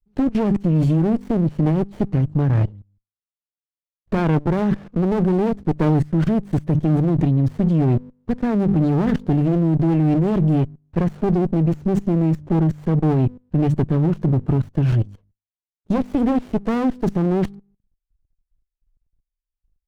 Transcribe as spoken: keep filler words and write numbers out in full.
тут же активизируется и начинает читать мораль. Тара Брах много лет пыталась ужиться с таким внутренним судьей, пока не поняла, что львиную долю энергии расходует на бессмысленные споры с собой, вместо того, чтобы просто жить. Я всегда считала, что со мной